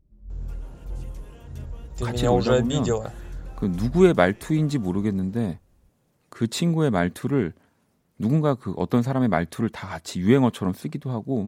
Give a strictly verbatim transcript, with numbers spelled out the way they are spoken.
같이 놀다 보면 그 누구의 말투인지 모르겠는데 그 친구의 말투를 누군가 그 어떤 사람의 말투를 다 같이 유행어처럼 쓰기도 하고